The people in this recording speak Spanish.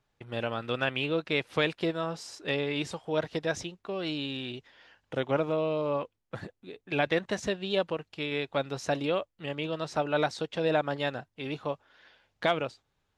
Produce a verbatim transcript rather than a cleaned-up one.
Me lo mandó un amigo que fue el que nos eh, hizo jugar G T A cinco y recuerdo latente ese día porque cuando salió mi amigo nos habló a las ocho de la mañana y dijo, cabros.